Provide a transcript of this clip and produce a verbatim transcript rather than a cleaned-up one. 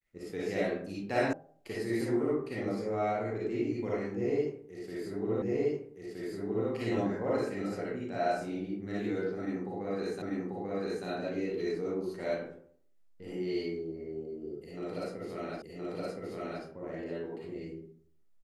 especial y tan que estoy seguro que no se va a repetir y por ende estoy seguro de, estoy seguro que lo mejor es que no se repita. Así me libero también un poco del, también un poco del estándar y del riesgo de buscar eh, en otras personas, en otras personas por ahí algo que,